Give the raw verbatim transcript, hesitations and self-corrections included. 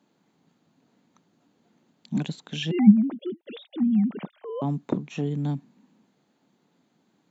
расскажи лампу джина.